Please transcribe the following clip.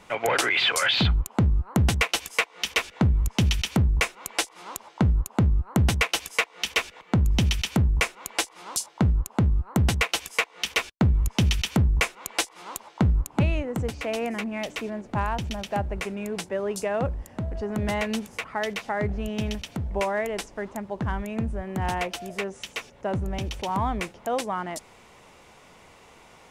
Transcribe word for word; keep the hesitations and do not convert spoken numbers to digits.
Award resource. Hey, this is Shay and I'm here at Stevens Pass and I've got the G N U Billy Goat, which is a men's hard charging board. It's for Temple Cummings and uh, he just does the main slalom and kills on it.